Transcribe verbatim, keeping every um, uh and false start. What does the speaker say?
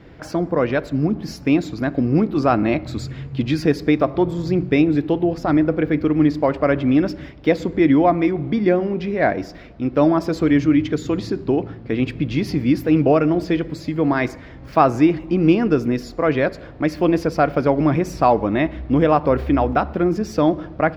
São projetos muito extensos, né, com muitos anexos, que diz respeito a todos os empenhos e todo o orçamento da Prefeitura Municipal de Pará de Minas, que é superior a meio bilhão de reais. Então a assessoria jurídica solicitou que a gente pedisse vista, embora não seja possível mais fazer emendas nesses projetos, mas se for necessário fazer alguma ressalva, né, no relatório final da transição, para que